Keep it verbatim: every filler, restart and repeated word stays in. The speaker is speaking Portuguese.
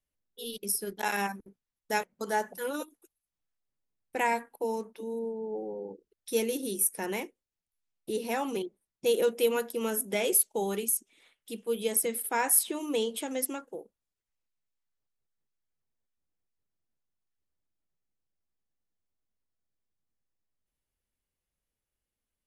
Isso, da, da cor da tampa para a cor do que ele risca, né? E realmente, tem- eu tenho aqui umas dez cores que podia ser facilmente a mesma cor.